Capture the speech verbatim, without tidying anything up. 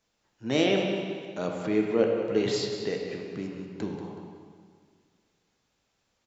Name a favorite place that you've been to.